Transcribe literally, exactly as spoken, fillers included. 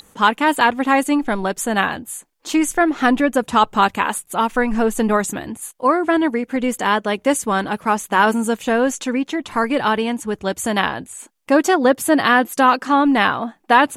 Podcast advertising from Libsyn Ads. Choose from hundreds of top podcasts offering host endorsements, or run a reproduced ad like this one across thousands of shows to reach your target audience with Libsyn Ads. Go to libsyn ads dot com now. That's